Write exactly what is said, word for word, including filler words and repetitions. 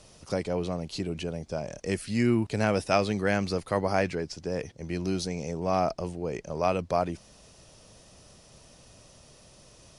like I was on a ketogenic diet. If you can have a thousand grams of carbohydrates a day and be losing a lot of weight, a lot of body